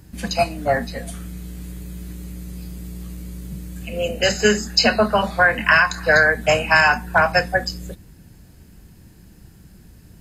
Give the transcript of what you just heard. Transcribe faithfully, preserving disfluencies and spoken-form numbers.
pertaining thereto. I mean, this is typical for an actor. They have profit participation.